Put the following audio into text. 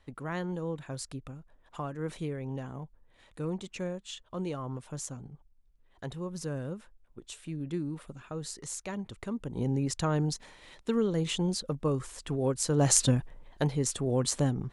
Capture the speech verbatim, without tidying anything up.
the grand old housekeeper, harder of hearing now, going to church on the arm of her son, and to observe, which few do, for the house is scant of company in these times, the relations of both towards Sir Leicester and his towards them.